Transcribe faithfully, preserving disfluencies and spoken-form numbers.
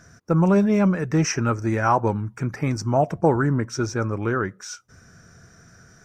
The Millennium edition of the album contains multiple remixes and the lyrics.